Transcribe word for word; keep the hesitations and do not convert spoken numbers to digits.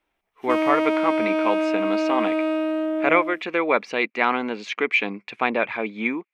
who are part of a company called CinemaSonic. Head over to their website down in the description to find out how you